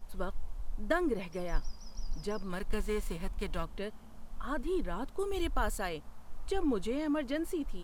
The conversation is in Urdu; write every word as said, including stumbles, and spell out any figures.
اس وقت دنگ رہ گیا جب مرکزِ صحت کے ڈاکٹر آدھی رات کو میرے پاس آئے جب مجھے ایمرجنسی تھی۔